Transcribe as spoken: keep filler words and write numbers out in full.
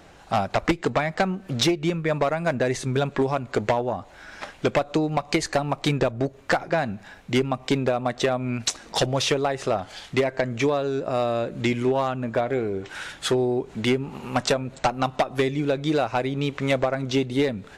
Ha, tapi kebanyakan J D M yang barangan dari sembilan puluhan ke bawah. Lepas tu makin sekarang makin dah buka kan, dia makin dah macam commercialize lah. Dia akan jual uh, di luar negara. So dia macam tak nampak value lagi lah hari ni punya barang J D M.